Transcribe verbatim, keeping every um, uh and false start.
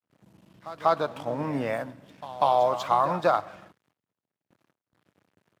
他的童年饱尝着